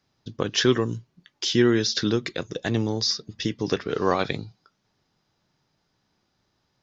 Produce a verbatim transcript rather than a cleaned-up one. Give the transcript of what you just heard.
By children, curious to look at the animals and people that were arriving.